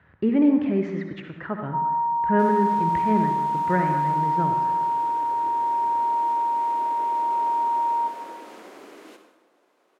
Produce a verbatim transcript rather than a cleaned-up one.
Even in cases which recover, permanent impairment of the brain may result.